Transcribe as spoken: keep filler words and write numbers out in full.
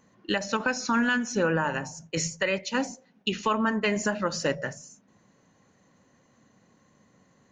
Las hojas son lanceoladas, estrechas y forman densas rosetas.